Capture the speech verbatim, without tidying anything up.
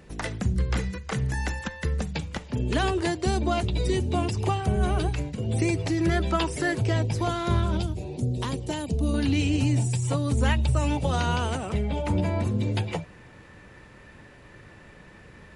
Langue de bois, tu penses quoi? Si tu ne penses qu'à toi, à ta police, aux accents rois.